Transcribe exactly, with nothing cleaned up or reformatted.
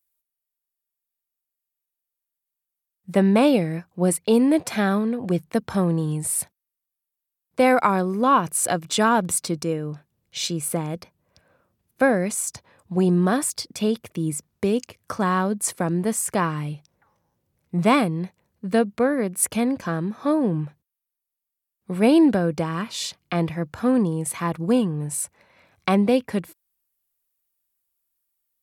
The mayor was in the town with the ponies. "There are lots of jobs to do," she said. "First, we must take these big clouds from the sky. Then the birds can come home." Rainbow Dash and her ponies had wings, and they could